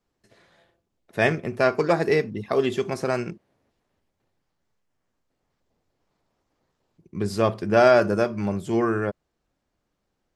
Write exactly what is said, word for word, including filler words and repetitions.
فاهم؟ انت كل واحد ايه بيحاول يشوف مثلا. بالظبط، ده ده ده بمنظور.